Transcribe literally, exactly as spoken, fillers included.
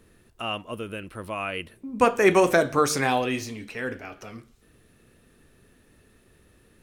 um, other than provide. But they both had personalities and you cared about them.